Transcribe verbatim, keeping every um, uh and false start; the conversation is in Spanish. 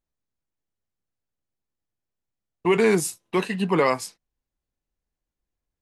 ¿Tú eres, tú a qué equipo le vas?